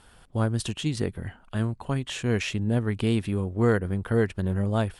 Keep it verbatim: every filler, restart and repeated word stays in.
Why, Mister Cheesacre, I am quite sure she never gave you a word of encouragement in her life.